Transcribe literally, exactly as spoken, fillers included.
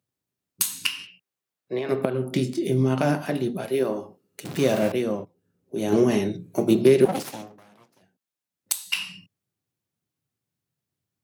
Aneno palo tic I mwaka alip aryo kï pyero aryo wie angwën obibedo